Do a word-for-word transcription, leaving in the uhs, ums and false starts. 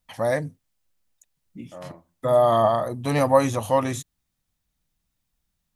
فاهم؟ اه. ده الدنيا بايظه خالص.